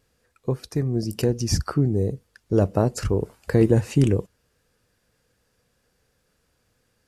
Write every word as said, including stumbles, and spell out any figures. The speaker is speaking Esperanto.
Ofte muzikadis kune la patro kaj la filo.